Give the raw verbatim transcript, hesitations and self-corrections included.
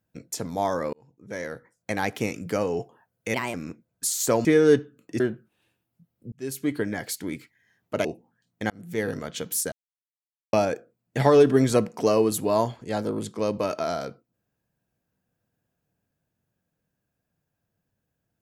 tomorrow there, and I can't go. And I am so either this week or next week, but I and I'm very much upset. But Harley brings up Glow as well. Yeah, there was Glow, but uh,